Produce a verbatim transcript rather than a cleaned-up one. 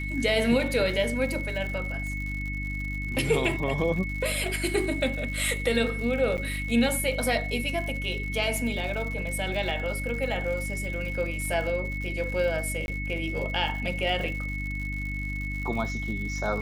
Ya es mucho, ya es mucho pelar papas. No. Te lo juro. Y no sé, o sea, y fíjate que ya es milagro que me salga el arroz. Creo que el arroz es el único guisado que yo puedo hacer que digo, ah, me queda rico. ¿Cómo así que guisado?